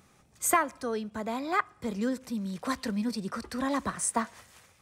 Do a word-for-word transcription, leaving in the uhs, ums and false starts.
Salto in padella per gli ultimi quattro minuti di cottura la pasta.